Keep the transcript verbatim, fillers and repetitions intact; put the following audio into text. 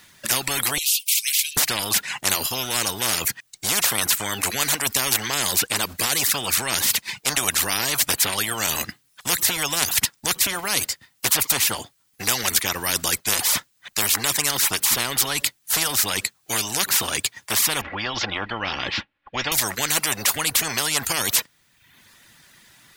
elbow grease, fresh installs, and a whole lot of love, you transformed one hundred thousand miles and a body full of rust into a drive that's all your own. Look to your left. Look to your right. It's official. No one's got a ride like this. There's nothing else that sounds like, feels like, or looks like the set of wheels in your garage. With over one hundred twenty-two million parts,